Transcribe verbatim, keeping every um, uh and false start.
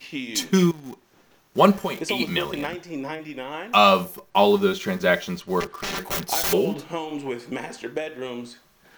Huge. Two, one point eight million nineteen ninety-nine of all of those transactions were credit cards sold. I sold homes with master bedrooms